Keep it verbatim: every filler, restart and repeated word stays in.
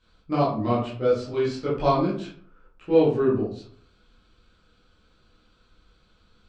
Not much, Vasily Stepanych. Twelve rubles.